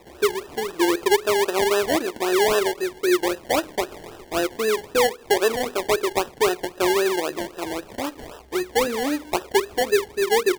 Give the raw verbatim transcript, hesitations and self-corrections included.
vraiment qu'en fait au parcours incontournable dans un mois de trois, on peut nous parce que ce sont des C V de